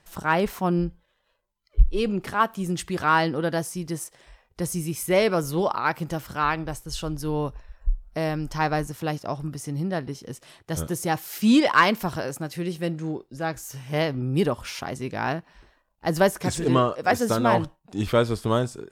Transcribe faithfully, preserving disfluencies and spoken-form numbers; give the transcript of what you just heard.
frei von eben gerade diesen Spiralen oder dass sie das, dass sie sich selber so arg hinterfragen, dass das schon so ähm, teilweise vielleicht auch ein bisschen hinderlich ist. Dass ja. das ja viel einfacher ist, natürlich, wenn du sagst, hä, mir doch scheißegal. Also weißt du, kannst du, immer, weißt, was ich meine? Auch, ich weiß, was du meinst.